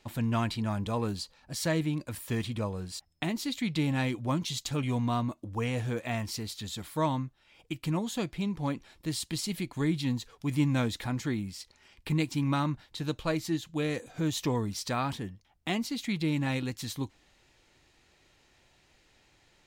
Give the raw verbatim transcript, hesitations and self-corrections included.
for ninety-nine dollars, a saving of thirty dollars. Ancestry D N A won't just tell your mum where her ancestors are from, it can also pinpoint the specific regions within those countries, connecting mum to the places where her story started. Ancestry D N A lets us look